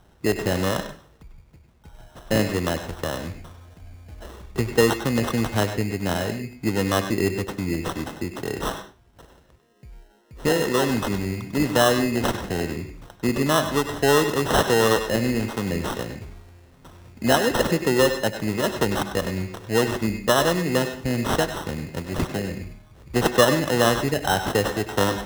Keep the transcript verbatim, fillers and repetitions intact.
Gösterme and the microphone. If those permissions have been denied, you will not be able to use these features. Good warning, Genie. We value your security. We do not record or store any information. Now let's take a look at the reference button towards the bottom left-hand section of the screen. This button allows you to access your current